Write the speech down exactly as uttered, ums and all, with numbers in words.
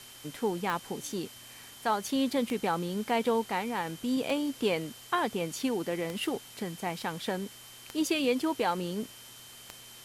兔亚普系。早期证据表明，该州感染 B A 点二点七五的人数正在上升。一些研究表明，